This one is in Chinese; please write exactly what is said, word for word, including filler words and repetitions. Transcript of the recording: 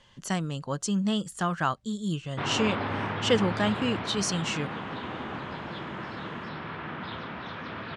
在美国境内骚扰异议人士，试图干预巨星时